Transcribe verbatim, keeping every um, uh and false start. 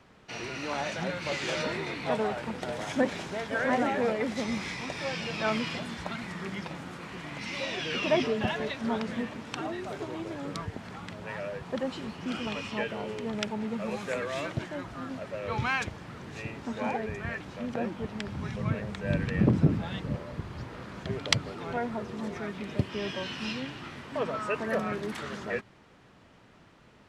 Could I do this? Mom was making. But then she just keeps like talk out. And then like when we get home, yo, man. She's like, Saturday and Sunday. Her husband and so she's like, they're both moving. But then they reached like.